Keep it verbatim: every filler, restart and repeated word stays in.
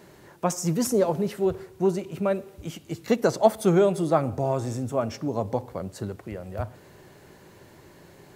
Was, Sie wissen ja auch nicht, wo, wo Sie, ich meine, ich, ich kriege das oft zu hören, zu sagen, boah, Sie sind so ein sturer Bock beim Zelebrieren, ja.